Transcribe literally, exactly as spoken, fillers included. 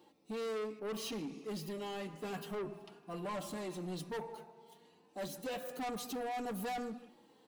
he or she is denied that hope. Allah says in His book, as death comes to one of them,